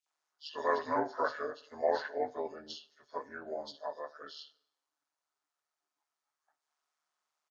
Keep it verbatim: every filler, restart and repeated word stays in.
So there was no pressure to demolish old buildings to put new ones at their place.